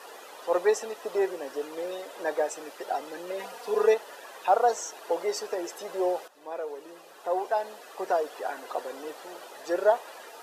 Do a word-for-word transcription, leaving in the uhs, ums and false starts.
Torbesinitti deebina jennee nagaasinitti dhaamannee turre har'as ogeessota istiidiyoo mara waliin ta'uudhaan kutaa itti aanu qabanneetu jirra.